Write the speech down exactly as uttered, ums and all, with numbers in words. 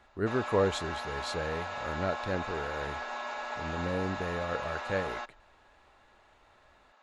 River courses, they say, are not temporary. In the main, they are archaic.